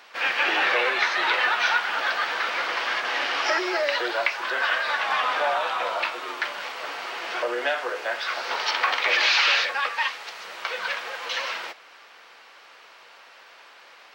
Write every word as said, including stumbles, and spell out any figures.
See, that's the difference. But remember it next time. Okay.